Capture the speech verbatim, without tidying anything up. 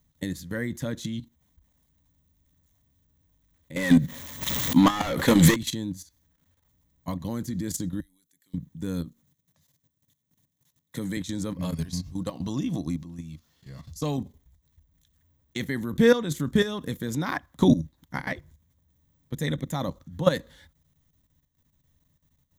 and it's very touchy. And my convictions are going to disagree with the, the convictions of others mm-hmm. who don't believe what we believe. Yeah. So if it repealed, it's repealed. If it's not, cool. All right. Potato, potato. But